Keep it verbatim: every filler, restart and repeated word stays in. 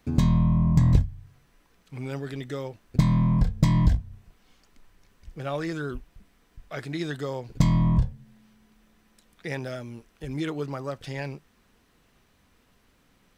And then we're going to go, and I'll either, I can either go and um, and mute it with my left hand,